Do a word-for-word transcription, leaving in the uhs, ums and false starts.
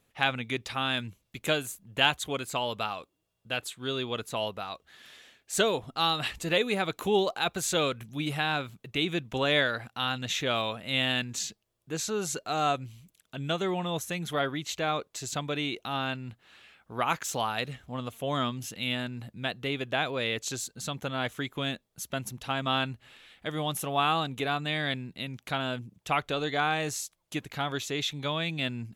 having a good time, because that's what it's all about. That's really what it's all about. So um, today we have a cool episode. We have David Blair on the show, and this is um, another one of those things where I reached out to somebody on Rockslide, one of the forums, and met David that way. It's just something that I frequent, spend some time on every once in a while, and get on there and, and kind of talk to other guys, get the conversation going, and